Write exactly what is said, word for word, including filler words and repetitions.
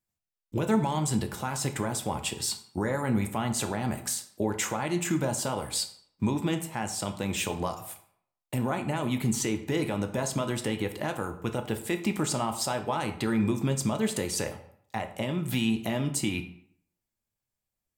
Whether mom's into classic dress watches, rare and refined ceramics, or tried and true bestsellers, Movement has something she'll love. And right now you can save big on the best Mother's Day gift ever with up to fifty percent off site-wide during Movement's Mother's Day sale at M V M T.